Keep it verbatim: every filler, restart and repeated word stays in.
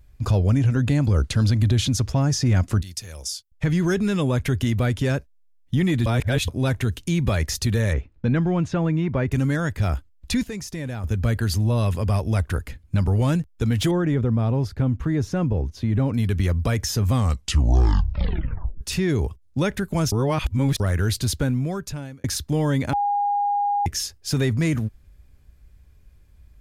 Call one eight hundred gambler. Terms and conditions apply. See app for details. Have you ridden an electric e-bike yet? You need to buy electric e-bikes today. The number one selling e-bike in America. Two things stand out that bikers love about Lectric. Number one, the majority of their models come pre-assembled, so you don't need to be a bike savant to ride. Two, Lectric wants most riders to spend more time exploring bikes, so they've made